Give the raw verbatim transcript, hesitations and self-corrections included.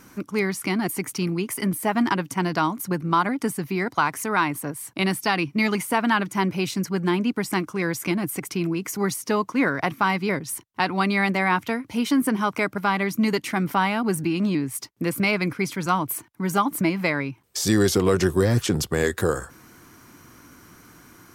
Clear skin at sixteen weeks in seven out of ten adults with moderate to severe plaque psoriasis. In a study, nearly seven out of ten patients with ninety percent clear skin at sixteen weeks were still clear at five years. At one year and thereafter, patients and healthcare providers knew that Tremfya was being used. This may have increased results. Results may vary. Serious allergic reactions may occur.